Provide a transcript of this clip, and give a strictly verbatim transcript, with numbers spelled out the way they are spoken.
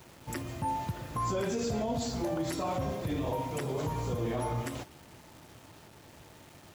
So in this mosque we started in October, so we have